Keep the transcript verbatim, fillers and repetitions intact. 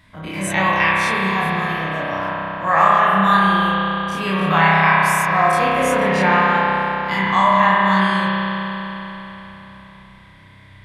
because I will actually have money to live on, or I'll have money to be able to buy a house, or I'll take this other job and I'll have money